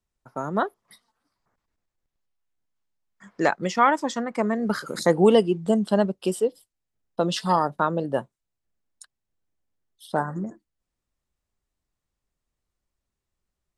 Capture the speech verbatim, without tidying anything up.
فاهمة. لا مش هعرف، عشان انا كمان بخ- خجولة جدا، فانا بتكسف، فمش هعرف اعمل ده. فاهمة.